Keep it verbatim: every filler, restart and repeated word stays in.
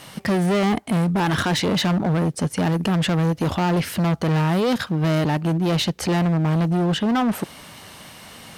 כזה, בהנחה שיש שם עובדת סוציאלית, גם שעובדת יכולה לפנות אלייך ולהגיד יש אצלנו במענה דיור שאינו מפוקח.